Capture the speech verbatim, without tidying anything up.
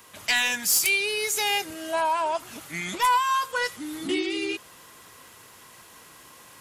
And she's in love, love with me.